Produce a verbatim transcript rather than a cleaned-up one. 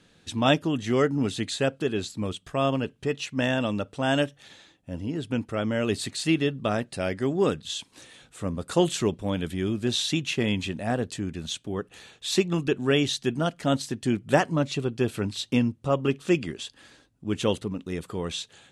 Michael Jordan was accepted as the most prominent pitch man on the planet, and he has been primarily succeeded by Tiger Woods. From a cultural point of view, this sea change in attitude in sport signaled that race did not constitute that much of a difference in public figures, which ultimately, of course,